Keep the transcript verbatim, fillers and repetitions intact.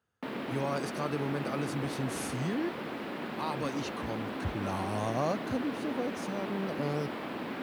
Ja, ist grade im Moment alles 'n bisschen viel, aber ich komme klar, kann ich so weit sagen. Äh